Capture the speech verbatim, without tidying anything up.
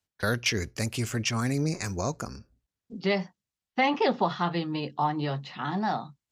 Gertrude, thank you for joining me and welcome. Je- Thank you for having me on your channel.